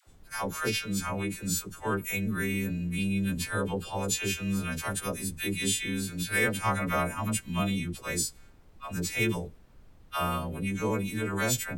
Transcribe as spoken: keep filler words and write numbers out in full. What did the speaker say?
how Christians, how we can support angry and mean and terrible politicians, and I talked about these big issues, and today I'm talking about how much money you place on the table uh, when you go and eat at a restaurant.